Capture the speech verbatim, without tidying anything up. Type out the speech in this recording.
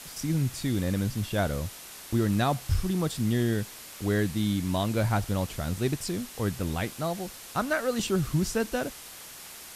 season two in Enemies in Shadow, we are now pretty much near where the manga has been all translated to, or the light novel. I'm not really sure who said that,